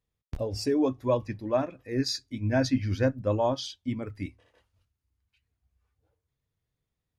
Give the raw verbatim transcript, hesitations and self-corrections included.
El seu actual titular és Ignasi Josep d'Alòs i Martí.